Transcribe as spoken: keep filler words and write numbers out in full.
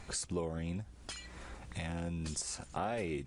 exploring, and I